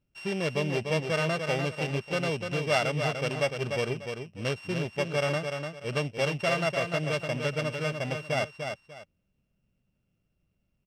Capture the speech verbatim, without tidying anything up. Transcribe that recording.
machine ଏବଂ ଉପକରଣ କୌଣସି ନୂତନ ଉଦ୍ୟୋଗ ଆରମ୍ଭ କରିବା ପୂର୍ବରୁ ମେସିନ୍ ଉପକରଣ ଏବଂ ପରିଚାଳନା ପ୍ରସଙ୍ଗ ସମ୍ବେଦନଶୀଳ ସମସ୍ୟା